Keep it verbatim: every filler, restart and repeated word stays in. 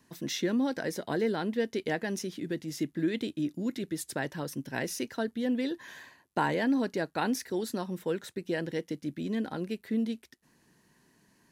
auf dem Schirm hat. Also alle Landwirte ärgern sich über diese blöde E U, die bis zweitausenddreißig halbieren will. Bayern hat ja ganz groß nach dem Volksbegehren Rettet die Bienen angekündigt,